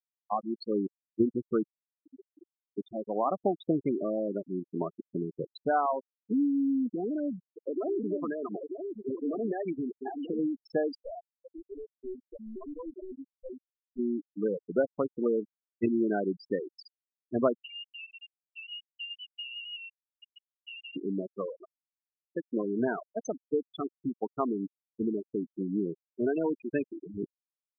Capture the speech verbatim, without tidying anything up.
obviously, interest rates, which has a lot of folks thinking, oh, that means the market's going to go south. Mm, Atlanta, Atlanta's a different animal. Money Magazine actually says that. To live, the best place to live in the United States. And like, in Metro Atlanta, six million now. That's a big chunk of people coming in the next eighteen years. And I know what you're thinking.